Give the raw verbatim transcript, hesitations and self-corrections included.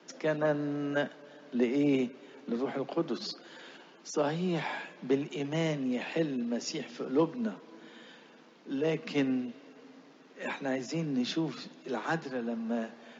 مسكنا لإيه؟ للروح القدس. صحيح بالإيمان يحل المسيح في قلوبنا، لكن احنا عايزين نشوف العذراء لما